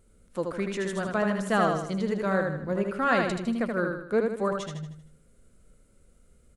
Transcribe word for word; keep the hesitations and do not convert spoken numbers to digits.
For creatures went by themselves into the garden, where they cried to think of her good fortune.